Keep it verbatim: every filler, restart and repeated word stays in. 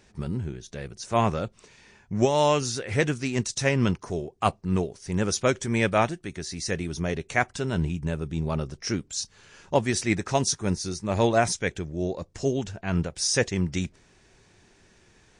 who is David's father, was head of the entertainment corps up north. He never spoke to me about it because he said he was made a captain and he'd never been one of the troops. Obviously, the consequences and the whole aspect of war appalled and upset him deep.